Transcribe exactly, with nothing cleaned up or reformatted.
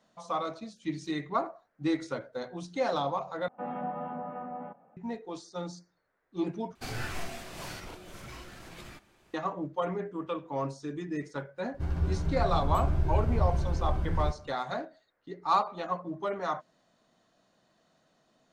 सारा चीज फिर से एक बार देख सकते हैं। उसके अलावा अगर इतने क्वेश्चंस इनपुट यहाँ ऊपर में टोटल काउंट से भी देख सकते हैं। इसके अलावा और भी ऑप्शंस आपके पास क्या है कि आप यहाँ ऊपर में आप